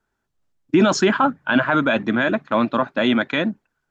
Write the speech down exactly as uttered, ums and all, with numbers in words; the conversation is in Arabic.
دي نصيحة أنا حابب أقدمها لك لو أنت رحت أي مكان